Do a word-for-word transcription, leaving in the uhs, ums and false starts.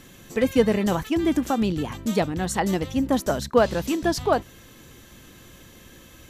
Precio de renovación de tu familia. Llámanos al novecientos dos cuatrocientos cuatro.